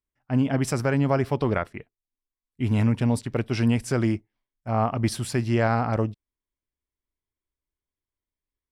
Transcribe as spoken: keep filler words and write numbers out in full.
ani aby sa zverejňovali fotografie ich nehnuteľnosti, pretože nechceli, aby susedia a rodiny